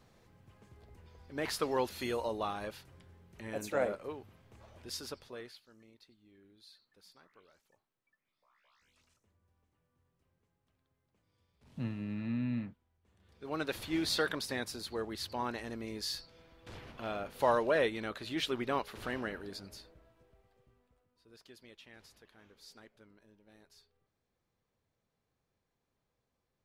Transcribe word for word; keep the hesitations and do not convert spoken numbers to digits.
It makes the world feel alive. And, That's right. Uh, oh, this is a place for me to use the sniper rifle. Mm. One of the few circumstances where we spawn enemies uh, far away, you know, because usually we don't for frame rate reasons. So this gives me a chance to kind of snipe them in advance.